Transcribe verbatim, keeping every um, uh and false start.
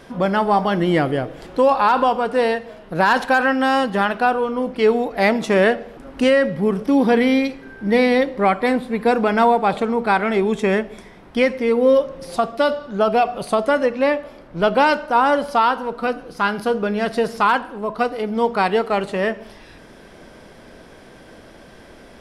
બનાવવામાં નહીં આવ્યા। તો આ બાબતે રાજકારણના જાણકારોનું કહેવું એમ છે કે ભૂર્તુહરીને પ્રોટેમ સ્પીકર બનાવવા પાછળનું કારણ એવું છે કે તેઓ સતત લગા સતત એટલે લગાતાર સાત વખત સાંસદ બન્યા છે, સાત વખત એમનો કાર્યકાળ છે।